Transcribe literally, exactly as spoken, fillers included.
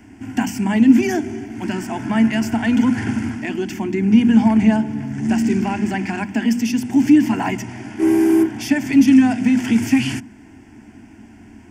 Das meinen wir. Und das ist auch mein erster Eindruck. Er rührt von dem Nebelhorn her, das dem Wagen sein charakteristisches Profil verleiht. Chefingenieur Wilfried Zech